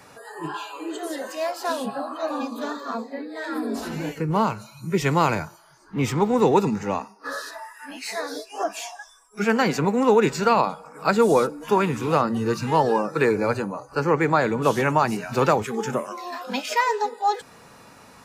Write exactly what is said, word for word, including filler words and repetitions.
助理今天上午工作没做好，被骂了。被骂了？被谁骂了呀？你什么工作我怎么知道？没事，过去。不是，那你什么工作我得知道啊！而且我作为你组长，你的情况我不得了解吗？再说了，被骂也轮不到别人骂你，走，带我去舞池找。没事，都过去。